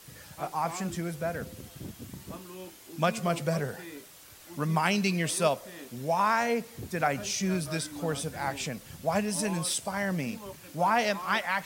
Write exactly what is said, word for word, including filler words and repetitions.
Uh, option two is better. Much, much better. Reminding yourself, why did I choose this course of action? Why does it inspire me? Why am I actually